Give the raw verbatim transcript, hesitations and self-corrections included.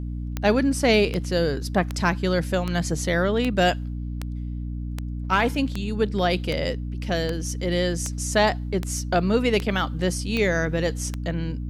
I wouldn't say it's a spectacular film necessarily, but I think you would like it because it is set, it's a movie that came out this year, but it's, and